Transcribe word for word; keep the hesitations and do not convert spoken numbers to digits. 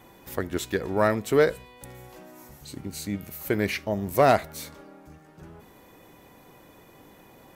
if I can just get around to it. So you can see the finish on that.